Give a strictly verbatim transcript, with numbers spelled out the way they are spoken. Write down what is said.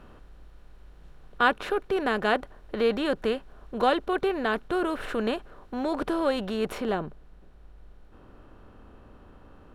আটষট্টি নাগাদ রেডিওতে গল্পটির নাট্যরূপ শুনে মুগ্ধ হয়ে গিয়েছিলাম।